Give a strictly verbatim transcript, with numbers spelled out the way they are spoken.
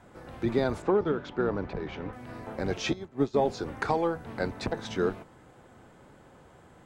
began further experimentation, and achieved results in color and texture